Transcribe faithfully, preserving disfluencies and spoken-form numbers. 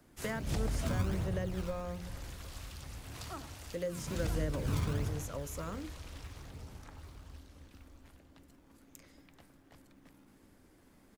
Bert wird, dann will er lieber... Will er sich lieber selber umbringen, wie es aussah.